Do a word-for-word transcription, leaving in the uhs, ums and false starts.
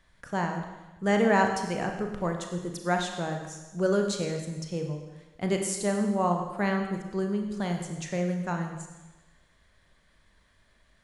Cloud led her out to the upper porch with its rush rugs, willow chairs and table, and its stone wall crowned with blooming plants and trailing vines.